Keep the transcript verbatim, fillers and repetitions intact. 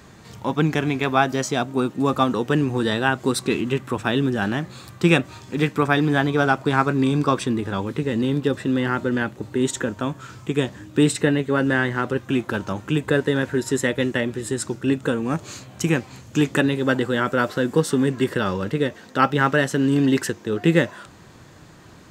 Open करने के बाद जैसे आपको वो अकाउंट ओपन हो जाएगा, आपको उसके एडिट प्रोफाइल में जाना है, ठीक है। एडिट प्रोफाइल में जाने के बाद आपको यहाँ पर नेम का ऑप्शन दिख रहा होगा, ठीक है। नेम के ऑप्शन में यहाँ पर मैं आपको पेस्ट करता हूँ, ठीक है। पेस्ट करने के बाद मैं यहाँ पर क्लिक करता हूँ। क्लिक करते ही मैं फिर से सेकंड टाइम फिर से इसको क्लिक करूँगा, ठीक है। क्लिक करने के बाद देखो यहाँ पर आप सबको सुमित दिख रहा होगा, ठीक है। तो आप यहाँ पर ऐसा नेम लिख सकते हो, ठीक है।